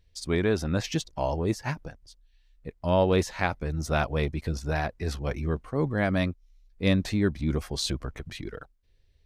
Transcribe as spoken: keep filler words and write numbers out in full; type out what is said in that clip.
That's the way it is. And this just always happens. It always happens that way because that is what you are programming into your beautiful supercomputer.